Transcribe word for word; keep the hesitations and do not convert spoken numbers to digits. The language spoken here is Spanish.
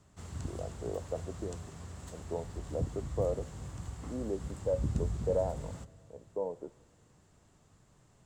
durante bastante tiempo. Entonces las preparas y le quitas los granos. Entonces